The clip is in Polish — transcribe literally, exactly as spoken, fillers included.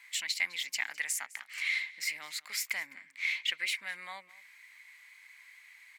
okolicznościami życia adresata. W związku z tym, żebyśmy mogli